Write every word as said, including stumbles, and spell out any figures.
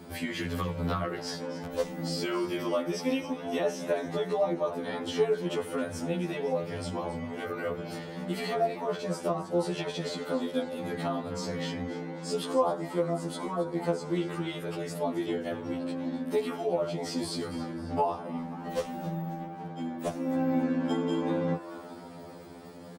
Future Development Diaries. So, did you like this video? Yes? Then click the like button and share it with your friends. Maybe they will like it as well. You never know. If you have any questions, thoughts, or suggestions, you can leave them in the comment section. Subscribe if you're not subscribed, because we create at least one video every week. Thank you for watching. See you soon. Bye.